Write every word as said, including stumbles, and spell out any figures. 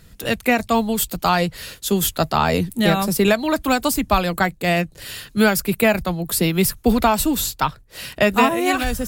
et kertoo musta tai susta tai tiedätkö, sille. Mulle tulee tosi paljon kaikkea myöskin kertomuksia, missä puhutaan susta. Että ilmeisesti